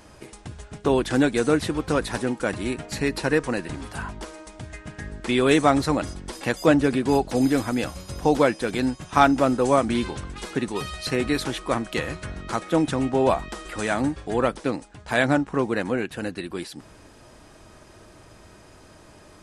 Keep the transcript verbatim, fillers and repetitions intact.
또 저녁 여덟 시부터 자정까지 세 차례 보내드립니다. 비오에이 방송은 객관적이고 공정하며 포괄적인 한반도와 미국 그리고 세계 소식과 함께 각종 정보와 교양, 오락 등 다양한 프로그램을 전해드리고 있습니다.